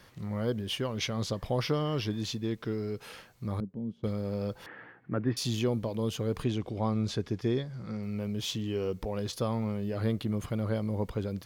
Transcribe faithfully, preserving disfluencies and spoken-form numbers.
Ouais, bien sûr, l'échéance approche, hein. J'ai décidé que ma réponse, heu, ma décision, pardon, serait prise courant cet été, heu, même si, heu, pour l'instant, il n'y a rien qui me freinerait à me représenter.